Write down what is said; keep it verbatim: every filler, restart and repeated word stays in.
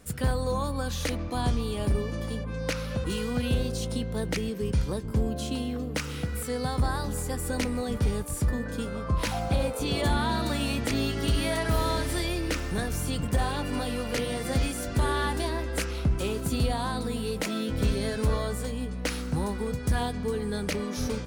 Сколола шипами я руки, и у речки под ивой плакучею целовался со мной ты от скуки. Эти алые дикие розы навсегда в мою врезались в память. Эти алые дикие розы могут так больно душу